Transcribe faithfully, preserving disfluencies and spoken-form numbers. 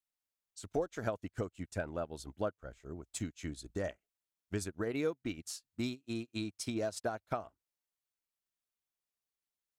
Support your healthy C O Q ten levels and blood pressure with two chews a day. Visit Radio Beets, B E E T S dot com.